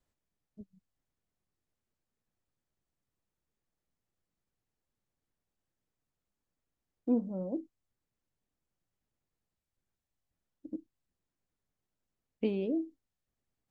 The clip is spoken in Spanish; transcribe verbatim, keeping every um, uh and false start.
Ujú. Sí.